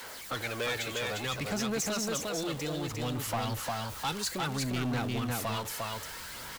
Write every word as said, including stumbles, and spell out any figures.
are going to match each other. Now, because of this lesson, I'm only dealing with one file. I'm just going to rename that one file.